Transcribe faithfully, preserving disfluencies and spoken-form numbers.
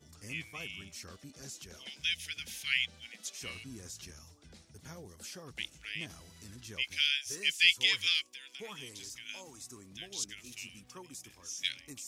and you vibrant Sharpie S-Gel. I'll live for the fight when it's Sharpie S-Gel. The power of Sharpie, right, now in a gel pen. Because this if they give up, they're Jorge just is gonna, always doing more in the H E B produce department. Yeah.